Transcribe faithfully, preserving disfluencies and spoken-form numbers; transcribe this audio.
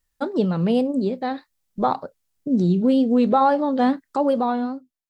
Nhóm gì mà men gì đó ta? Bo gì quy quy boy không ta? Có quy boy không?